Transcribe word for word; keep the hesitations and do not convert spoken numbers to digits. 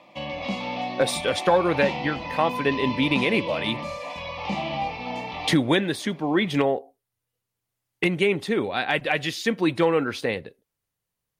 a, a starter that you're confident in beating anybody to win the Super Regional in game two. I, I, I just simply don't understand it.